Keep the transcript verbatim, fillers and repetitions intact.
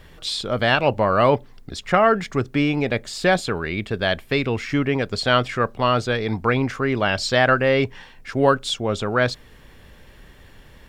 of Attleboro is charged with being an accessory to that fatal shooting at the South Shore Plaza in Braintree last Saturday. Schwartz was arrested